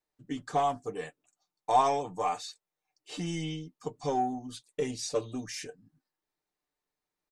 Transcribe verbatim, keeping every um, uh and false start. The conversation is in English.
Be confident, all of us, he proposed a solution.